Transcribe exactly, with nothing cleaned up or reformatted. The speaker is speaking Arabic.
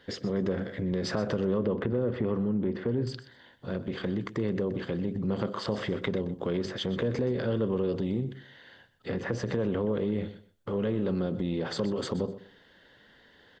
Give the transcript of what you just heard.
اسمه ايه ده، ان ساعة الرياضة وكده في هرمون بيتفرز آه، بيخليك تهدى وبيخليك دماغك صافية كده وكويس. عشان كده تلاقي اغلب الرياضيين يعني تحس كده اللي هو ايه، قليل لما بيحصل له اصابات